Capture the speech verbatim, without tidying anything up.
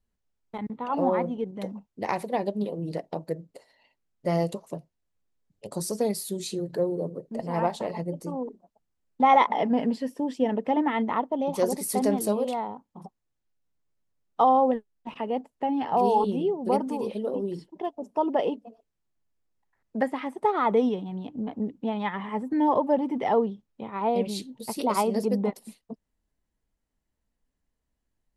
كان طعمه اه. عادي جدا. لا على فكرة عجبني قوي، لا بجد ده تحفة، خاصة السوشي والجو ده بجد. مش انا بعشق عارفه الحاجات دي. حسيته. لا لا، م- مش السوشي، انا بتكلم عن، عارفه اللي هي انت الحاجات قصدك السويت التانية اند اللي ساور؟ هي. اه، والحاجات التانية اه دي، ليه بجد دي وبرضو حلوة في مش قوي. فاكره كنت طالبه ايه. بس حسيتها عاديه يعني، م- م- يعني حسيت ان هو اوفر ريتد قوي، يعني يعني مش عادي، بصي، اكل اصل عادي الناس جدا. بت